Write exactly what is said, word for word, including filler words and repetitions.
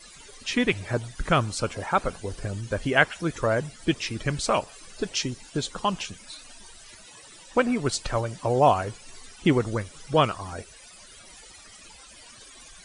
Cheating had become such a habit with him that he actually tried to cheat himself, to cheat his conscience. When he was telling a lie, he would wink one eye.